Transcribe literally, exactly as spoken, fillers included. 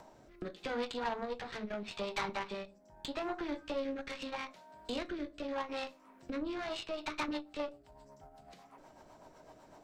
無期懲役は重いと反論していたんだぜ。気でも狂っているのかしら。いや狂ってるわね。何を愛していたためって。